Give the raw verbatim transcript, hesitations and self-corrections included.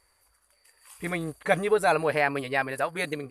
Thì mình gần như bây giờ là mùa hè, mình ở nhà mình là giáo viên thì mình